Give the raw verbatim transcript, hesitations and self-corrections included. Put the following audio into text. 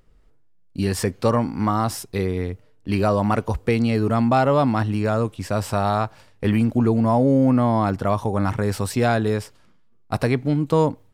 y el sector más eh, ligado a Marcos Peña y Durán Barba, más ligado quizás a el vínculo uno a uno, al trabajo con las redes sociales. ¿Hasta qué punto